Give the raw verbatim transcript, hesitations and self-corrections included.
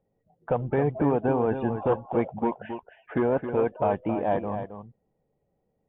Compared to other versions of QuickBooks, fewer third-party add-ons.